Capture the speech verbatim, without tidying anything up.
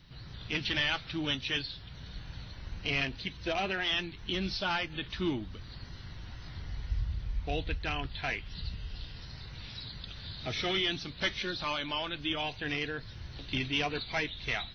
inch and a half, two inches, and keep the other end inside the tube. Bolt it down tight. I'll show you in some pictures how I mounted the alternator to the other pipe cap.